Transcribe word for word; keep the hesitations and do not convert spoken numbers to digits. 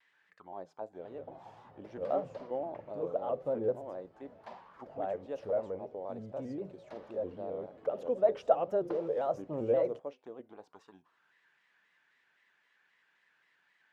Comment elle se passe derrière. Et le jeu vidéo, souvent, euh, a été beaucoup étudié à travers son rapport à l'espace. C'est une question qui est déjà ganz gut wegstartet im ersten Weg. Approche théorique de la spatialité.